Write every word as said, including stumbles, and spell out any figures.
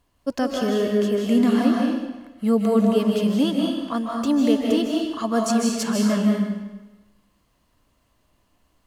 यो त खेल खेल्दिन है। यो बोर्ड गेम खेल्ने अन्तिम व्यक्ति अब जीवित छैनन्।